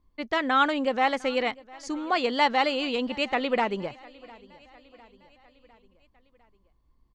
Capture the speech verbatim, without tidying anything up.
இப்படித்தான் நானும் இங்க வேலை செய்யறேன். சும்மா எல்லா வேலையையும் என்கிட்டயே தள்ளி விடாதீங்க.